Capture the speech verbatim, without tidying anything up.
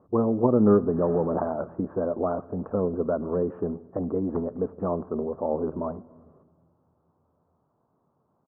Well, what a nerve the young woman has, he said at last in tones of admiration, and gazing at Miss Johnson with all his might.